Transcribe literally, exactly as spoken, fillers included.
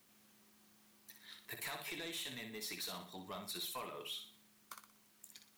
The calculation in this example runs as follows.